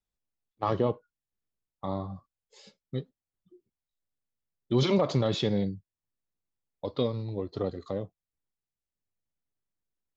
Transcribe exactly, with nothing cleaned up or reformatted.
낙엽, 아, 네, 요즘 같은 날씨에는 어떤 걸 들어야 될까요?